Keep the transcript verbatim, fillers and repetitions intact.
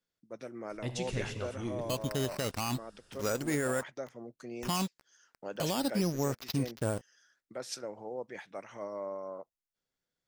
بدل ما لو هو بيحضرها مع الدكتور مرة واحدة فممكن ينسى ما يقدرش يركز بس لو هو بيحضرها